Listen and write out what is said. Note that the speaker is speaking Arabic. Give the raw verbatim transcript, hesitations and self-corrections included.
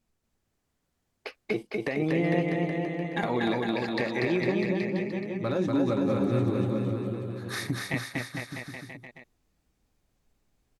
التانية أقول لك تقريبا. بلاش جوجل بقى.